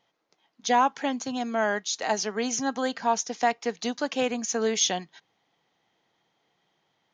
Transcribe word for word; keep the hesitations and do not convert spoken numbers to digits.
Job printing emerged as a reasonably cost-effective duplicating solution.